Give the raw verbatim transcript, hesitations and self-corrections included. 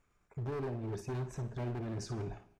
De la Universidad Central de Venezuela.